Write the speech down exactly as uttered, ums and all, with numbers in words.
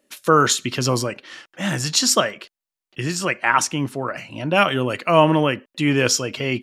first because I was like, man, is it just like, is it just like asking for a handout? You're like, oh, I'm going to like do this. Like, hey,